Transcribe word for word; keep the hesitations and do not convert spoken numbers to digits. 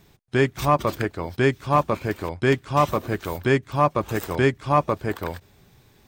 Big Papa Pickle, Big Papa Pickle, Big Papa Pickle, Big Papa Pickle, Big Papa Pickle.